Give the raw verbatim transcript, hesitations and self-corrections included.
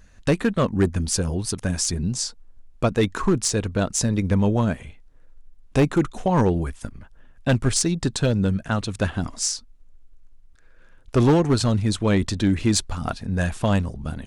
They could not rid themselves of their sins, but they could set about sending them away. They could quarrel with them and proceed to turn them out of the house. The Lord was on his way to do his part in their final banishment.